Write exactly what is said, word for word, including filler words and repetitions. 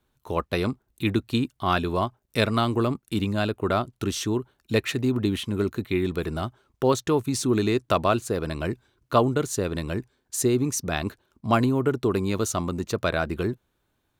കോട്ടയം, ഇടുക്കി, ആലുവ, എറണാകുളം, ഇരിങ്ങാലക്കുട, തൃശൂർ, ലക്ഷദ്വീപ് ഡിവിഷനുകൾക്ക് കീഴിൽ വരുന്ന പോസ്റ്റ് ഓഫീസുകളിലെ തപാൽ സേവനങ്ങൾ, കൗണ്ടർ സേവനങ്ങൾ, സേവിങ്സ് ബാങ്ക്, മണിയോഡർ തുടങ്ങിയവ സംബന്ധിച്ച പരാതികൾ